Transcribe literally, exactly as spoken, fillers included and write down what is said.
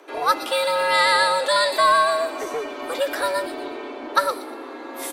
Walking around alone. What do you call them? Oh,